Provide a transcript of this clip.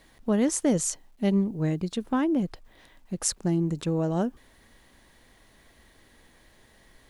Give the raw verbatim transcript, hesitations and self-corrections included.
"What is this, and where did you find it?" exclaimed the jeweler.